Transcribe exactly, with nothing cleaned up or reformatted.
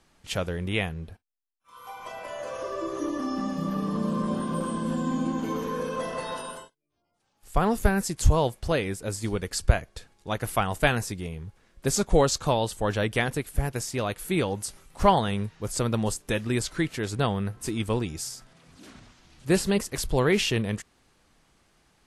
each other in the end. Final Fantasy twelve plays as you would expect, like a Final Fantasy game. This of course calls for gigantic fantasy-like fields, crawling with some of the most deadliest creatures known to Ivalice. This makes exploration and